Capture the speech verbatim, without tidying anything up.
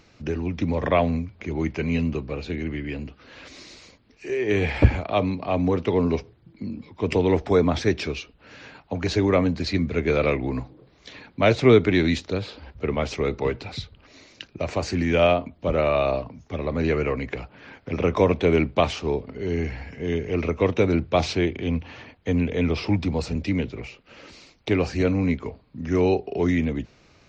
del último round que voy teniendo para seguir viviendo. Eh, ha, ha muerto con, los, con todos los poemas hechos, aunque seguramente siempre quedará alguno. Maestro de periodistas, pero maestro de poetas. La facilidad para, para la media verónica, el recorte del paso, eh, eh, el recorte del pase en, en, en los últimos centímetros, que lo hacían único. Yo hoy inevitable.